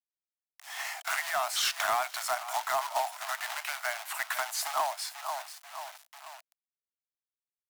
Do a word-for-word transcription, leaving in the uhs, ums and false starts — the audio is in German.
RIAS strahlte sein Programm auch über die Mittelwellenfrequenzen aus.